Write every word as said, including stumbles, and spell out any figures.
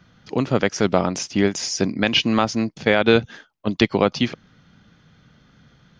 Unverwechselbaren Stils sind Menschenmassen, Pferde und dekorativ